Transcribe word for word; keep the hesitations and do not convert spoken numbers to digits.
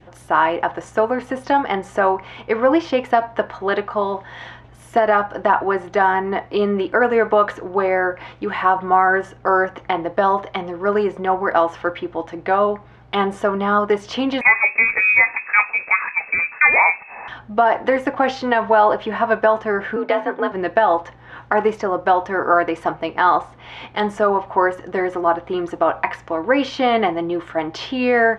side of the solar system, and so it really shakes up the political setup that was done in the earlier books, where you have Mars, Earth, and the belt, and there really is nowhere else for people to go. And so now this changes. But there's the question of, well, if you have a belter who doesn't live in the belt, are they still a belter or are they something else? And so, of course, there's a lot of themes about exploration and the new frontier.